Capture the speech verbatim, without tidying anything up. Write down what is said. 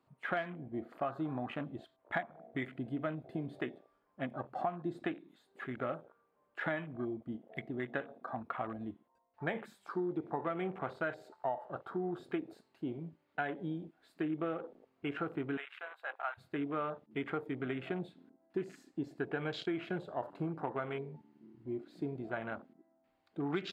Trend with fuzzy motion is packed with the given theme state, and upon this state is triggered, trend will be activated concurrently. Next, through the programming process of a two-state theme, that is stable atrial fibrillations and unstable atrial fibrillations, this is the demonstrations of theme programming with SceneDesigner. To reach